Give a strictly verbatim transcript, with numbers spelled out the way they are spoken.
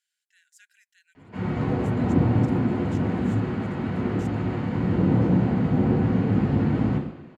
закрытое.